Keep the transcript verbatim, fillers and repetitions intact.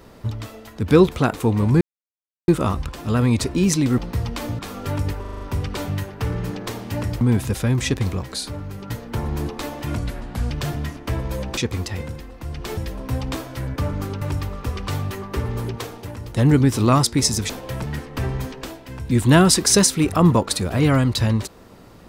The build platform will move Move up, allowing you to easily re remove the foam shipping blocks, shipping tape. Then remove the last pieces of sh You've now successfully unboxed your A R M ten